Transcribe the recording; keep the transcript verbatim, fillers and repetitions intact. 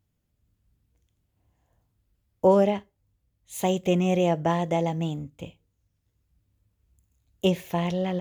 Ora sai tenere a bada la mente e farla